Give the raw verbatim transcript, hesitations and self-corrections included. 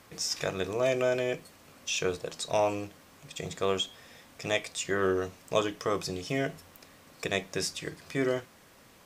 It's got a little line on it, shows that it's on. You can change colors. Connect your logic probes into here. Connect this to your computer.